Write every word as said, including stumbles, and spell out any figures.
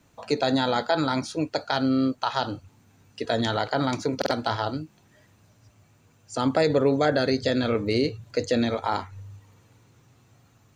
kita nyalakan, langsung tekan tahan. Kita nyalakan, langsung tekan tahan sampai berubah dari channel B ke channel A.